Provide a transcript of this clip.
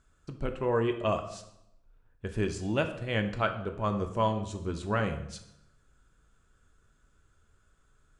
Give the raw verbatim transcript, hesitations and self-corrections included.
pettori us, if his left hand tightened upon the thongs of his reins.